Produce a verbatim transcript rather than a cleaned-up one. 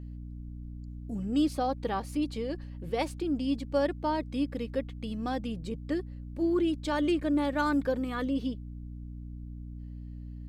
उन्नी सौ त्रासी च वैस्टइंडीज पर भारती क्रिकट टीमा दी जित्त पूरी चाल्ली कन्नै र्हान करने आह्‌ली ही!